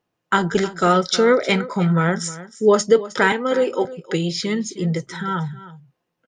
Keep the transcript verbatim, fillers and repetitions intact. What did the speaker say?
Agriculture and commerce was the primary occupations in the town.